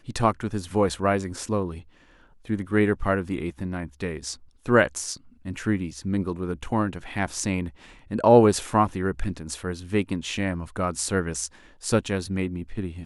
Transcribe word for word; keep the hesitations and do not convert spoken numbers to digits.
He talked with his voice rising slowly through the greater part of the eighth and ninth days. Threats, entreaties mingled with a torrent of half-sane and always frothy repentance for his vacant sham of God's service, such as made me pity him.